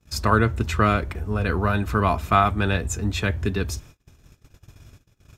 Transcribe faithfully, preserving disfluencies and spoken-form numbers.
start up the truck, let it run for about five minutes, and check the dips.